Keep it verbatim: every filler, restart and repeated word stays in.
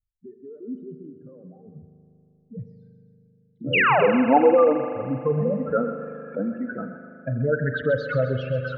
You're at least listening to Carl Malone. Yes. Right. Home alone. Thank you, Carl. And American Express travel checks